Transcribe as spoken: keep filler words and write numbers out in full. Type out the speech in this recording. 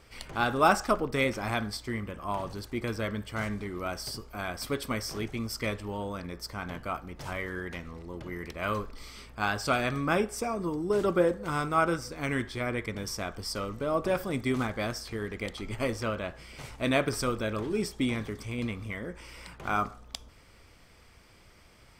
Uh, the last couple days I haven't streamed at all just because I've been trying to uh, uh, switch my sleeping schedule, and it's kind of got me tired and a little weirded out. Uh, so I might sound a little bit uh, not as energetic in this episode, but I'll definitely do my best here to get you guys out a, an episode that'll at least be entertaining here. Uh,